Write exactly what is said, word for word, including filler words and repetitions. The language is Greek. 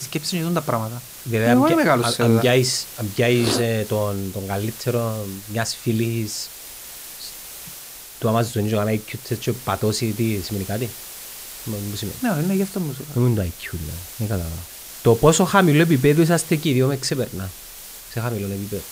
σκέψεις είναι τα πράγματα. Δηλαδή, αν πιάσεις τον καλύτερο μιας φίλης του αμάζεις στον ίδιο κανένα άι κιου και πατώσει τι σημαίνει κάτι. Ναι, είναι γι' αυτό μου σου. Δεν είναι το άι κιου, δεν κατάλαβα. Το πόσο χαμηλό επίπεδο είσαστε εκεί, δύο με ξεπερνά. Σε χαμηλό επίπεδο.